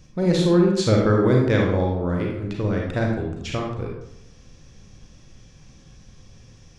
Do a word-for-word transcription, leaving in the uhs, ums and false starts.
My assorted supper went down all right until I tackled the chocolate.